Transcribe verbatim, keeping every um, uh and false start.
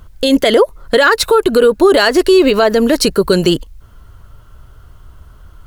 ఇంతలో రాజ్కోట్ గ్రూపు రాజకీయ వివాదంలో చిక్కుకుంది.